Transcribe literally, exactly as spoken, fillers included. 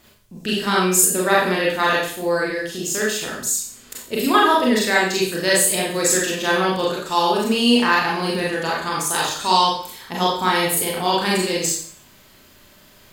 becomes the recommended product for your key search terms. If you want help in your strategy for this and voice search in general, book a call with me at emilybinder dot com slash call. I help clients in all kinds of industries